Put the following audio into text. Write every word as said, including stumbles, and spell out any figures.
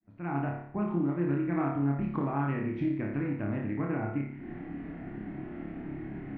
La strada, qualcuno aveva ricavato una piccola area di circa trenta metri quadrati